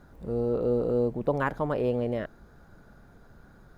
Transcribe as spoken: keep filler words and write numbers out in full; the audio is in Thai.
เออเออเออกูต้องงัดเข้ามาเองเลยเนี่ย